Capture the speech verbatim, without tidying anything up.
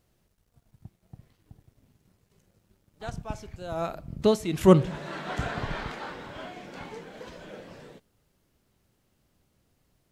Just pass it, uh, those in front.